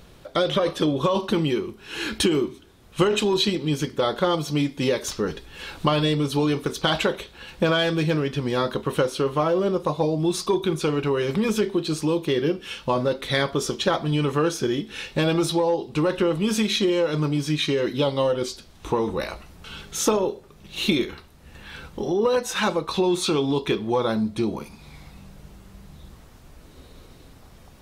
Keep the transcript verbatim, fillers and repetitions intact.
I'd like to welcome you to virtual sheet music dot com's Meet the Expert. My name is William Fitzpatrick, and I am the Henry Timianka Professor of Violin at the Hull Musco Conservatory of Music, which is located on the campus of Chapman University, and I'm as well Director of MusiShare and the MusiShare Young Artist Program. So, here, let's have a closer look at what I'm doing.